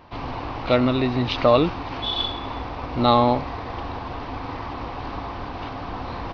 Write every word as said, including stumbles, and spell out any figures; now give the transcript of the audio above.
Kernel is installed. Now